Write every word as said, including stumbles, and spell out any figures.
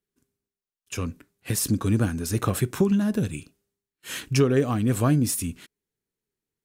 چون حس میکنی به اندازه کافی پول نداری. جلوی آینه وای میستی